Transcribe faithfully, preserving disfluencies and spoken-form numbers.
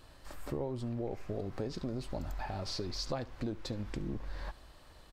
Frozen Waterfall. Basically this one has a slight blue tint to